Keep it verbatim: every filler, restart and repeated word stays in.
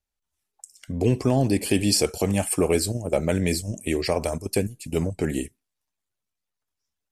Bonpland décrivit sa première floraison à la Malmaison et au Jardin botanique de Montpellier.